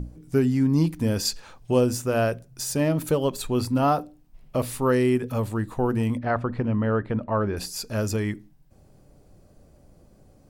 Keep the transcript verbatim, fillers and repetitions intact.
The uniqueness was that Sam Phillips was not afraid of recording African American artists as a